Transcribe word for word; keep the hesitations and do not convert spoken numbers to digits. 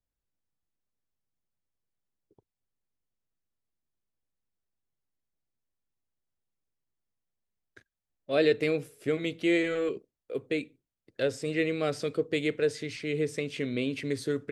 Olha, tem um filme que eu, eu peguei, assim, de animação que eu peguei pra assistir recentemente, me surpreendeu.